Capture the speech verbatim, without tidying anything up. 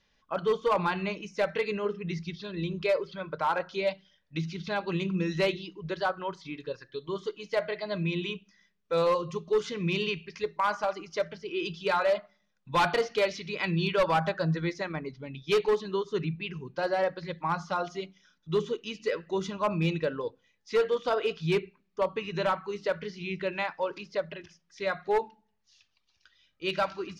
और दोस्तों हमारे ने इस चैप्टर के नोट्स भी डिस्क्रिप्शन लिंक है उसमें बता रखी है, डिस्क्रिप्शन आपको लिंक मिल जाएगी, उधर से आप नोट्स रीड कर सकते हो। दोस्तों इस चैप्टर के अंदर मेनली जो क्वेश्चन मेनली पिछले पांच साल से इस चैप्टर से एक ही आ रहा है, water scarcity and need of water conservation management. ये क्वेश्चन दोस्तों रिपीट होता जा रहा है पिछले पांच साल से, तो दोस्तों इस क्वेश्चन को आप मेन कर लो। सिर्फ दोस्तों अब एक ये टॉपिक इधर आपको इस चैप्टर से रीड करना है और इस चैप्टर से आपको एक आपको इस